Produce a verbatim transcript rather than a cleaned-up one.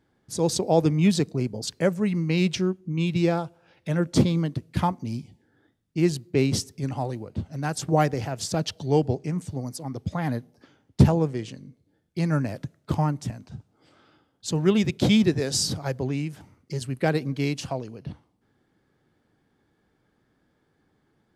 It's also all the music labels. Every major media entertainment company is based in Hollywood. And that's why they have such global influence on the planet, television, internet, content. So really the key to this, I believe, is we've got to engage Hollywood.